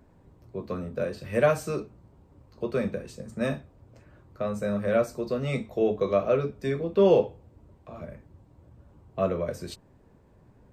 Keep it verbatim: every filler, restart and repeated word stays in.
ことに対して減らすことに対してですね、感染を減らすことに効果があるっていうことを、はい、アドバイスして